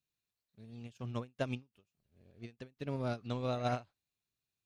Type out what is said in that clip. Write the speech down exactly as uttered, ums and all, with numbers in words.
en esos noventa minutos. Evidentemente no me va, no me va a dar